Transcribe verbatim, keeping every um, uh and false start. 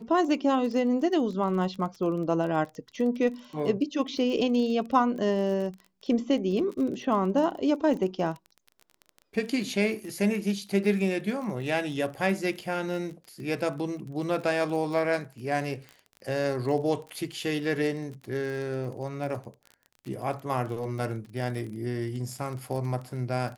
Yapay zeka üzerinde de uzmanlaşmak zorundalar artık. Çünkü Evet. birçok şeyi en iyi yapan e, kimse diyeyim şu anda yapay zeka. Peki şey seni hiç tedirgin ediyor mu? Yani yapay zekanın ya da bun- buna dayalı olarak yani e, robotik şeylerin e, onlara bir ad vardı onların yani e, insan formatında